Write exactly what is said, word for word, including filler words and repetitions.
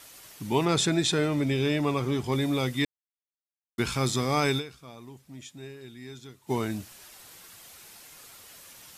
בואו נעשה ניסיון ונראה אם אנחנו יכולים להגיע בחזרה אליך, אלוף משנה אליעזר כהן.